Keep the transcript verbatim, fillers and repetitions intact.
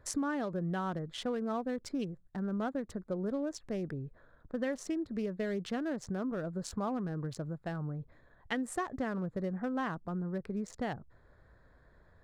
smiled and nodded, showing all their teeth, and the mother took the littlest baby, for there seemed to be a very generous number of the smaller members of the family, and sat down with it in her lap on the rickety step.